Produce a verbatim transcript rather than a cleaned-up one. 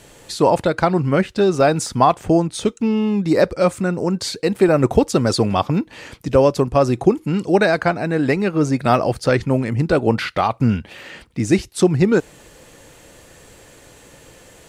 so oft er kann und möchte, sein Smartphone zücken, die App öffnen und entweder eine kurze Messung machen, die dauert so ein paar Sekunden, oder er kann eine längere Signalaufzeichnung im Hintergrund starten. Die Sicht zum Himmel